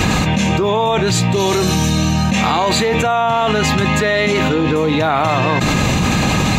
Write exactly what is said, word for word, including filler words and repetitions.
door de storm, al zit alles me tegen door jou.